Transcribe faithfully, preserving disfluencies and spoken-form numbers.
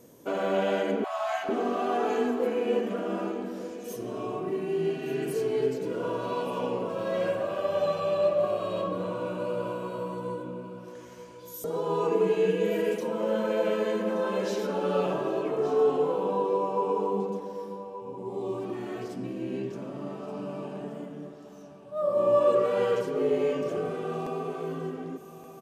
And my life began, so is it now forevermore. So it when I shall grow old. Oh, let me die. Oh, let me die.